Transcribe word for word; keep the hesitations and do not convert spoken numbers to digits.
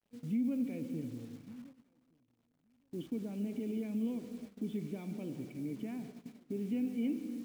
जीवन कैसे हो, उसको जानने के लिए हम लोग कुछ एग्जाम्पल सीखेंगे। क्या? Present in